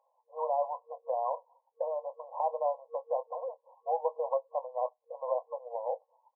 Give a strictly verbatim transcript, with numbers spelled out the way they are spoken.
you and I will sit down, and if we haven't already looked at the week, we'll look at what's coming up in the wrestling world,